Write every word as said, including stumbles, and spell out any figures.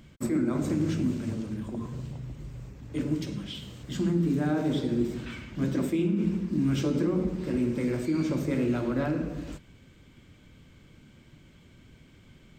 La ONCE no es un operador de juego, es mucho más, es una entidad de servicios. Nuestro fin no es otro que la integración social y laboral